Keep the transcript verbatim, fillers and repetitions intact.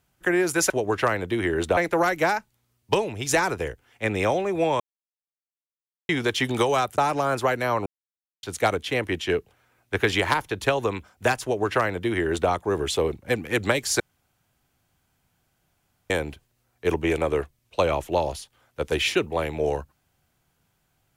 It is this is what we're trying to do here is ain't the right guy, boom, he's out of there. And the only one that you can go out the sidelines right now and it's got a championship because you have to tell them that's what we're trying to do here is Doc Rivers. So it, it, it makes sense. And it'll be another playoff loss that they should blame more